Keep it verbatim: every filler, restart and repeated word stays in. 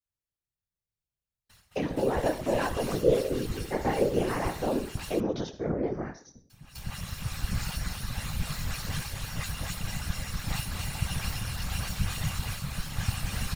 El jugador juega como Jesse y trata de llegar a Tom sin muchos problemas.